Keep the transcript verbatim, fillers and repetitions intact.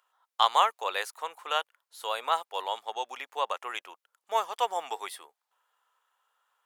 আমাৰ কলেজখন খোলাত ছয় মাহ পলম হ'ব বুলি পোৱা বাতৰিটোত মই হতভম্ব হৈছোঁ।